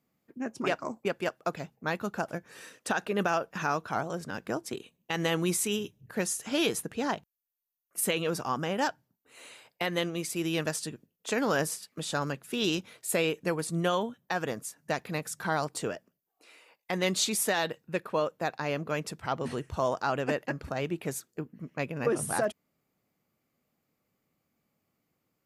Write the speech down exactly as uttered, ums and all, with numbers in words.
That's Michael. Yep, yep, yep. Okay. Michael Cutler talking about how Carl is not guilty. And then we see Chris Hayes, the P I, saying it was all made up. And then we see the investigative journalist, Michelle McPhee, say there was no evidence that connects Carl to it. And then she said the quote that I am going to probably pull out of it and play because Megan and I both laughed.